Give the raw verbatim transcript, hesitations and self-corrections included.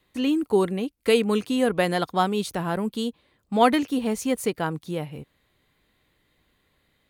Saline کور نے کئی ملکی اور بین الاقوامی اشتہاروں کی ماڈل کی حیثیت سے کام کیا ہے۔